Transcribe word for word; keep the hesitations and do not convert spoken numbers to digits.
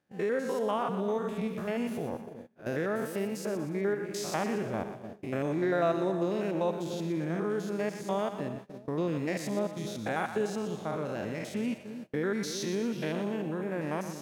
There's a lot more to be thankful for. Uh, there are things that we're excited about. You know, we're uh, more willing to welcome some new members next month, and we're willing next month to do some baptisms. We'll talk about that next week. Very soon, gentlemen, we're going to announce